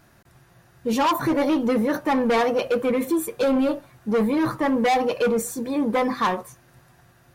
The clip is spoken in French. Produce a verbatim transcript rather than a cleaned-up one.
Jean-Frédéric de Wurtemberg était le fils aîné de Wurtemberg et de Sibylle d'Anhalt.